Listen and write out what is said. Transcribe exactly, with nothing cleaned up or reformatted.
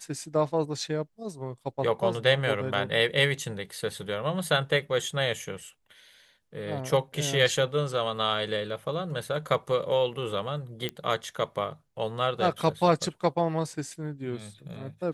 sesi daha fazla şey yapmaz mı? Yok, Kapatmaz onu mı demiyorum ben. odaları? Ev, ev içindeki sesi diyorum ama sen tek başına yaşıyorsun. Ee, Ha, çok kişi eğer şey. yaşadığın zaman aileyle falan, mesela kapı olduğu zaman git aç kapa. Onlar da Ha, hep ses kapı yapar. açıp kapama sesini Evet, diyorsun. Ha, evet. tabii